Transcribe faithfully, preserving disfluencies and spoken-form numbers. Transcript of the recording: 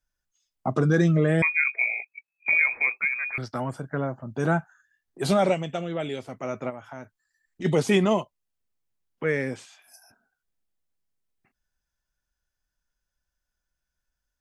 aprender inglés. Estamos cerca de la frontera. Es una herramienta muy valiosa para trabajar. Y pues sí, no. Pues